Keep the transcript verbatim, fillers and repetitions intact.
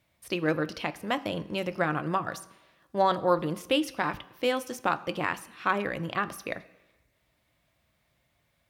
STEA rover detects methane near the ground on Mars, while an orbiting spacecraft fails to spot the gas higher in the atmosphere.